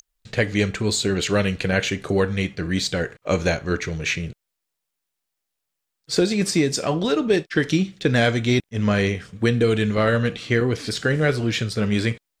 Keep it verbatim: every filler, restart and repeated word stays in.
TechVM Tools service running can actually coordinate the restart of that virtual machine. So as you can see, it's a little bit tricky to navigate in my windowed environment here with the screen resolutions that I'm using.